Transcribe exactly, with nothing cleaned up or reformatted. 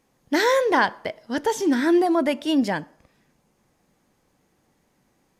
なんだって、私何でもできんじゃん。